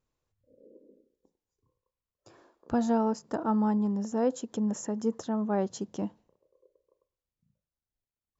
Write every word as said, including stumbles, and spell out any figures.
пожалуйста аманины зайчики насади трамвайчики